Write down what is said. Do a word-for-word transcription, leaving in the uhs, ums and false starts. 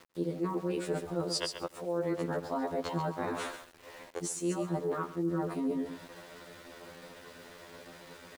He did not wait for the post, but forwarded the reply by telegraph. The seal had not been broken.